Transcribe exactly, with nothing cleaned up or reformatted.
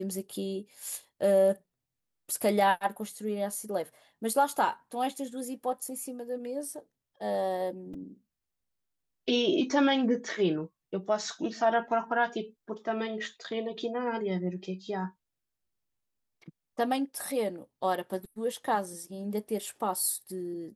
Temos aqui, uh, se calhar, construir ácido leve. Mas lá está, estão estas duas hipóteses em cima da mesa. Um, E, e tamanho de terreno? Eu posso começar a procurar tipo, por tamanhos de terreno aqui na área, a ver o que é que há. tamanho de terreno, ora, para duas casas e ainda ter espaço de,